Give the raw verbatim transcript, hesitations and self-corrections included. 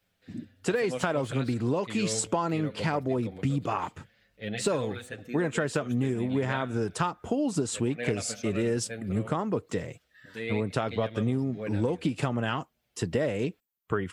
Today's title is going to be Loki spawning Cowboy Bebop. So we're going to try something new. We have the top pulls this week because it is New Comic Book Day. And we're going to talk about the new Loki coming out today. Pretty